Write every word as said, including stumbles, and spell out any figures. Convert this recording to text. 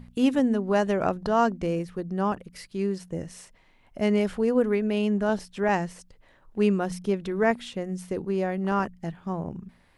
Even the weather of dog days would not excuse this, and if we would remain thus dressed, we must give directions that we are not at home.